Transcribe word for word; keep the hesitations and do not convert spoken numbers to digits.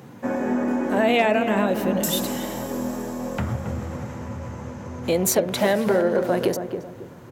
I, I don't know how I finished. In September of, I guess,